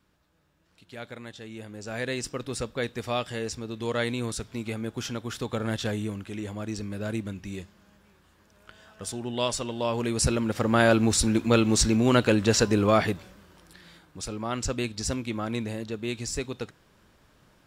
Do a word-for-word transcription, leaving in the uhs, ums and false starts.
कि क्या करना चाहिए हमें। ज़ाहिर है इस पर तो सबका इत्तेफाक है, इसमें तो दो राय नहीं हो सकती कि हमें कुछ ना कुछ तो करना चाहिए, उनके लिए हमारी ज़िम्मेदारी बनती है। रसूलुल्लाह सल्लल्लाहु अलैहि वसल्लम ने फरमाया अल मुस्लिमून कल जसदिल वाहिद, मुसलमान सब एक जिस्म की मानिंद हैं, जब एक हिस्से को तक